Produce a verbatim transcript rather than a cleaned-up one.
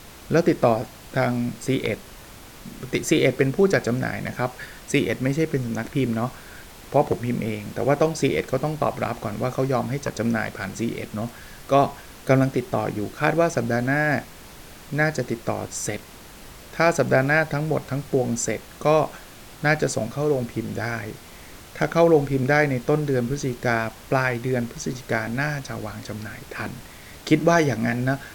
แล้วติดต่อทาง ซี เอ็ด ซี เอ็ด เป็นผู้จัดจำหน่ายนะครับ ซี เอ็ด ไม่ใช่เป็นสำนักพิมพ์เนาะเพราะผมพิมพ์เองแต่ว่าต้อง ซี เอ็ด เขาต้องตอบรับก่อนว่าเขายอมให้จัดจำหน่ายผ่าน ซี เอ็ด เนาะก็กำลังติดต่ออยู่คาดว่าสัปดาห์หน้าน่าจะติดต่อเสร็จถ้าสัปดาห์หน้าทั้งหมดทั้งปวงเสร็จก็น่าจะส่งเข้าโรงพิมพ์ได้ถ้าเข้าโรงพิมพ์ได้ในต้นเดือนพฤศจิกาปลายเดือนพฤศจิกาน่าจะวางจำหน่ายทันคิดว่าอย่างนั้นนะ